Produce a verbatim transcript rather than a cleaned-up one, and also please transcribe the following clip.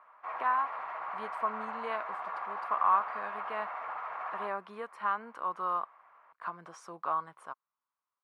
wie die Familie auf den Tod von Angehörigen reagiert haben, oder kann man das so gar nicht sagen?